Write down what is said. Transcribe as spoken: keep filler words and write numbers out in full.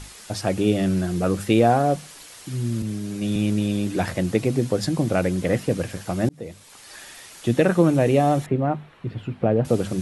Pues aquí en Andalucía, mm, ni, ni la gente que te puedes encontrar en Grecia perfectamente. Yo te recomendaría encima, dice sus playas, lo que son